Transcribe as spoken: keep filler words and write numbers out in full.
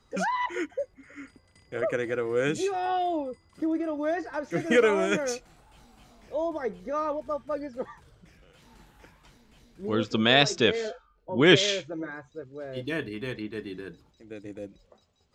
Yeah, can I get a wish? Yo! Can we get a wish? I'm sick of the wish. Oh my god, what the fuck is wrong? Where's the Mastiff? Like, oh, wish. The Mastiff way. He did, he did, he did, he did. He did, he did.